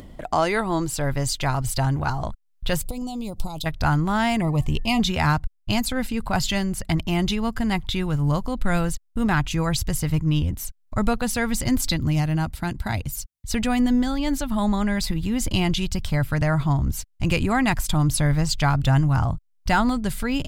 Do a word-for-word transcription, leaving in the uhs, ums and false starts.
Get all your home service jobs done well. Just bring them your project online or with the Angie app, answer a few questions, and Angie will connect you with local pros who match your specific needs. Or book a service instantly at an upfront price. So join the millions of homeowners who use Angie to care for their homes and get your next home service job done well. Download the free